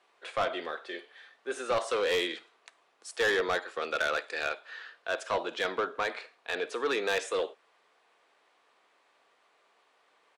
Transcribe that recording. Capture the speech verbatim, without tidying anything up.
five D Mark two. This is also a stereo microphone that I like to have. Uh, it's called the Gembird mic, and it's a really nice little